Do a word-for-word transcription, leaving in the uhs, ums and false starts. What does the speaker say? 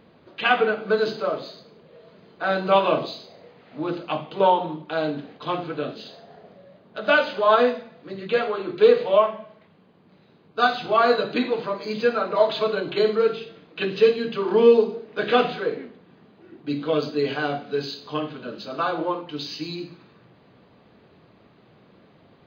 cabinet ministers and others with aplomb and confidence. And that's why, I mean, you get what you pay for. That's why the people from Eton and Oxford and Cambridge continue to rule the country, because they have this confidence. And I want to see